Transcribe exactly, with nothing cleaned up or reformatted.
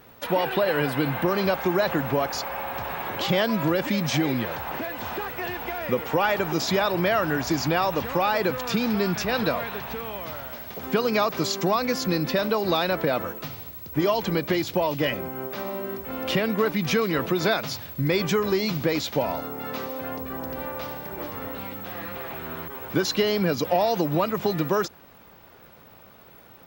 Baseball player has been burning up the record books. Ken Griffey Junior The pride of the Seattle Mariners is now the pride of Team Nintendo, filling out the strongest Nintendo lineup ever. The ultimate baseball game. Ken Griffey Junior presents Major League Baseball. This game has all the wonderful diversity